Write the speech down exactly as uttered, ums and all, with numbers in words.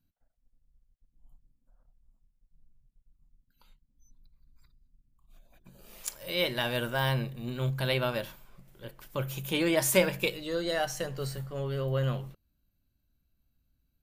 Eh, la verdad, nunca la iba a ver. Porque es que yo ya sé, es que yo ya sé, entonces como digo, bueno,